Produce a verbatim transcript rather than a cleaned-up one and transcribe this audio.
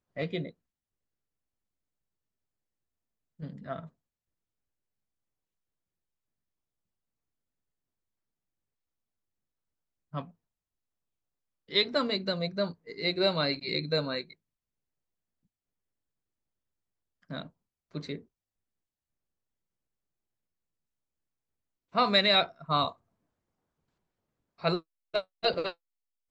है कि नहीं? हम्म, हाँ। हाँ, एकदम एकदम एकदम एकदम आएगी, एकदम आएगी। हाँ, पूछिए। हाँ मैंने आ, हाँ, हल